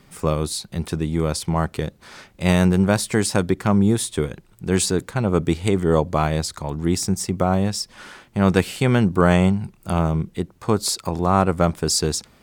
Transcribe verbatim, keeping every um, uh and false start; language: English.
flows into the U S market, and investors have become used to it. There's a kind of a behavioral bias called recency bias. You know, the human brain, um, it puts a lot of emphasis